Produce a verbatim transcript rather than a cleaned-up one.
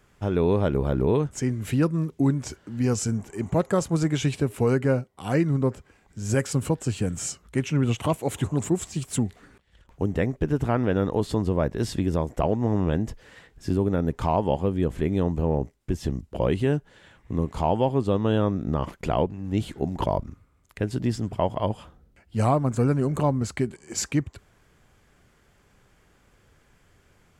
Hallo, hallo, hallo. zehnten vierten und wir sind im Podcast Musikgeschichte Folge hundertsechsundvierzig, Jens. Geht schon wieder straff auf die hundertfünfzig zu. Und denkt bitte dran, wenn dann Ostern soweit ist, wie gesagt, dauert noch einen Moment, ist die sogenannte Karwoche. Wir pflegen ja ein bisschen Bräuche. Und eine Karwoche soll man ja nach Glauben nicht umgraben. Kennst du diesen Brauch auch? Ja, man soll ja nicht umgraben. Es gibt, es gibt